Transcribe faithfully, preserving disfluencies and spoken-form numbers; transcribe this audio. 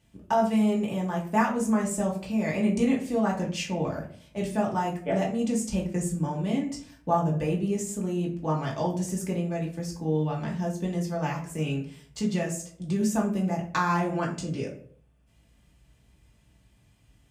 oven, and like that was my self-care, and it didn't feel like a chore. It felt like, yeah. let me just take this moment while the baby is asleep, while my oldest is getting ready for school, while my husband is relaxing, to just do something that I want to do.